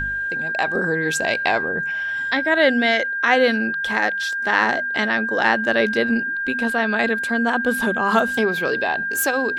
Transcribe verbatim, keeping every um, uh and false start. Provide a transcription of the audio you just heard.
thing I've ever heard her say, ever. I gotta admit, I didn't catch that, and I'm glad that I didn't, because I might have turned the episode off. It was really bad. So